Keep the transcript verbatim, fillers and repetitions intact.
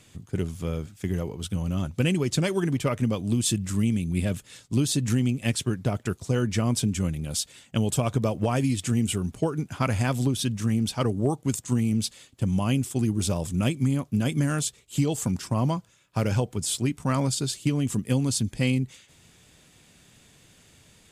could have uh, figured out what was going on. But anyway, tonight we're going to be talking about lucid dreaming. We have lucid dreaming expert Doctor Claire Johnson joining us, and we'll talk about why these dreams are important, how to have lucid dreams, how to work with dreams to mindfully resolve nightmare, nightmares, heal from trauma, how to help with sleep paralysis, healing from illness and pain.